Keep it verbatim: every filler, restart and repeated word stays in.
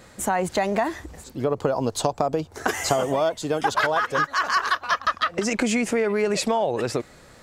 Size Jenga. You've got to put it on the top, Abby. That's how it works. You don't just collect them. Is it because you three are really small? This look